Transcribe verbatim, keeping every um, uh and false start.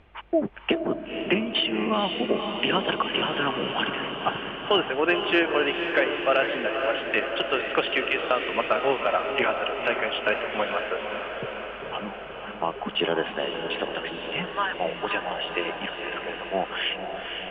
結構練習はほぼリハーサルかリハーサルはもう終わりですか？そうですね、午前中これでいっかいバラシになりまして、ちょっと少し休憩した後また午後からリハーサル再開したいと思います。あのまあ、こちらですね、実は私にねんまえもお邪魔しているんですけれども、